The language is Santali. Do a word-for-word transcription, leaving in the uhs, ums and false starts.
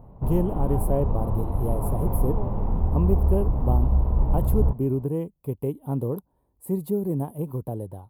ᱜᱮᱞ ᱟᱨᱮ ᱥᱟᱭ ᱵᱟᱨᱜᱮᱞ ᱮᱭᱟᱭ ᱥᱟᱹᱦᱤᱛ ᱥᱮᱫ ᱟᱢᱵᱮᱫᱠᱚᱨ ᱵᱟᱝ ᱚᱪᱷᱩᱛ ᱵᱤᱨᱩᱫᱽ ᱨᱮ ᱠᱮᱴᱮᱡ ᱟᱸᱫᱳᱲ ᱥᱤᱨᱡᱟᱹᱣ ᱨᱮᱱᱟᱜ ᱮ ᱜᱚᱴᱟ ᱞᱮᱫᱟ ᱾